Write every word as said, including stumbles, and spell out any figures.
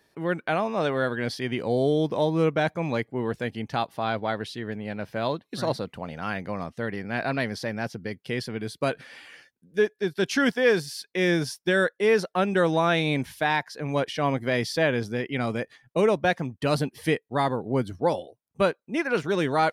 We're, I don't know that we're ever going to see the old Odell Beckham, like we were thinking top five wide receiver in the N F L. He's right. also twenty-nine going on thirty. And that, I'm not even saying that's a big case of it is, but the, the the truth is, is there is underlying facts in what Sean McVay said is that, you know, that Odell Beckham doesn't fit Robert Woods' role, but neither does really Ro-